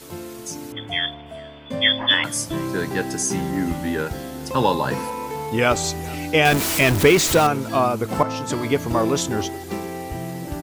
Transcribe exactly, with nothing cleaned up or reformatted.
To get to see you via Telelife. Yes, and and based on uh, the questions that we get from our listeners,